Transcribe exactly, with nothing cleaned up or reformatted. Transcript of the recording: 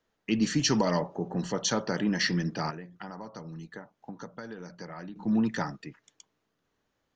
Edificio barocco con facciata rinascimentale a navata unica con cappelle laterali comunicanti.